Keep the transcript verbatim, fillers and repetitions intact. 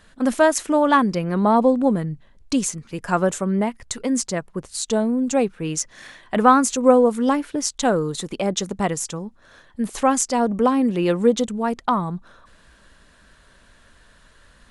On the first floor landing, a marble woman, decently covered from neck to instep with stone draperies, advanced a row of lifeless toes to the edge of the pedestal, and thrust out blindly a rigid white arm